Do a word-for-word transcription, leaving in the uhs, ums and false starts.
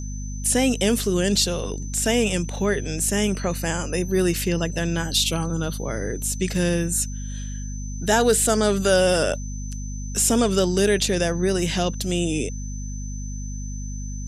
saying influential, saying important, saying profound, they really feel like they're not strong enough words, because that was some of the some of the literature that really helped me